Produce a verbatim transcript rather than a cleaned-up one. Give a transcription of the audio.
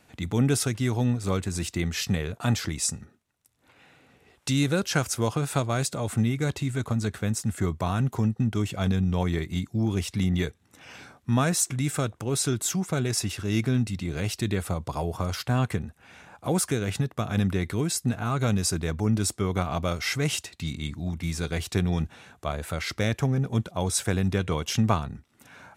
Die Bundesregierung sollte sich dem schnell anschließen. Die Wirtschaftswoche verweist auf negative Konsequenzen für Bahnkunden durch eine neue E U-Richtlinie. Meist liefert Brüssel zuverlässig Regeln, die die Rechte der Verbraucher stärken. Ausgerechnet bei einem der größten Ärgernisse der Bundesbürger aber schwächt die E U diese Rechte nun, bei Verspätungen und Ausfällen der Deutschen Bahn.